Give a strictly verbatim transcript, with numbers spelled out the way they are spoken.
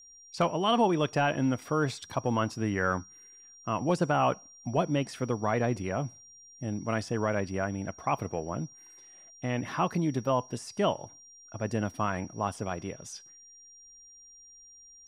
So a lot of what we looked at in the first couple months of the year uh, was about what makes for the right idea. And when I say right idea, I mean a profitable one. And how can you develop the skill of identifying lots of ideas?